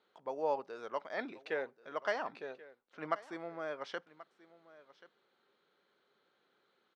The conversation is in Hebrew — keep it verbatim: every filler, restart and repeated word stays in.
בוורד, זה לא, אין לי, זה לא קיים. יש לי מקסימום ראשי